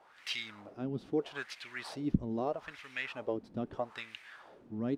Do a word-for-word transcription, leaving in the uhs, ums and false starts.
team. I was fortunate to receive a lot of information about duck hunting right